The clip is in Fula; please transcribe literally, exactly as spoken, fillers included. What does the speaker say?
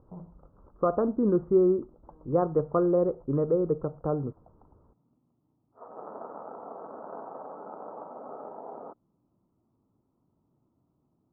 so a tampi no feewi yarde kollere ina ɓeyda coftal no